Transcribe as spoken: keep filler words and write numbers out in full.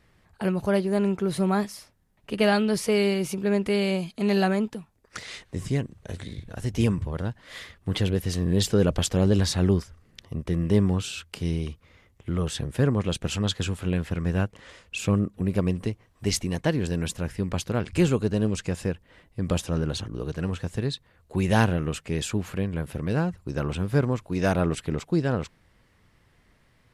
a lo mejor ayudan incluso más que quedándose simplemente en el lamento. Decían hace tiempo, ¿verdad? Muchas veces en esto de la pastoral de la salud entendemos que los enfermos, las personas que sufren la enfermedad, son únicamente destinatarios de nuestra acción pastoral. ¿Qué es lo que tenemos que hacer en Pastoral de la Salud? Lo que tenemos que hacer es cuidar a los que sufren la enfermedad, cuidar a los enfermos, cuidar a los que los cuidan, a los